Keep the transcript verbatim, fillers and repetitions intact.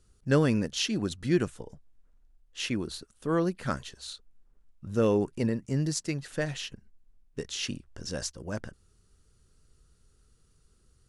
knowing that she was beautiful. She was thoroughly conscious, though in an indistinct fashion, that she possessed a weapon.